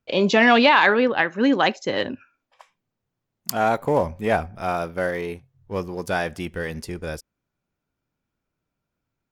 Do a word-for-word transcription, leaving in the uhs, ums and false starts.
in general, yeah, I really, I really liked it. Uh, cool. Yeah. Uh, very. We'll we'll dive deeper into, but that's